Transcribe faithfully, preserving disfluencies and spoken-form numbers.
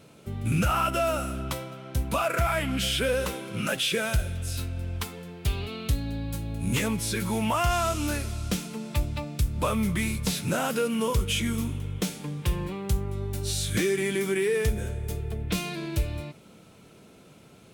Надо пораньше начать. Немцы гуманны, бомбить надо ночью. Сверили время,